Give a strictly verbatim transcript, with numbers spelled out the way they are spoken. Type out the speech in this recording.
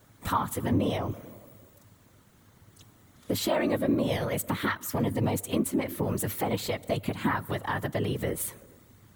part of a meal. The sharing of a meal is perhaps one of the most intimate forms of fellowship they could have with other believers.